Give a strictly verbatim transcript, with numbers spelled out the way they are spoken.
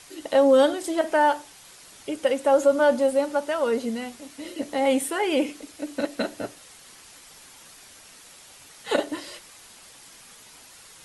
É um ano e você já está está, está usando de exemplo até hoje, né? É isso aí.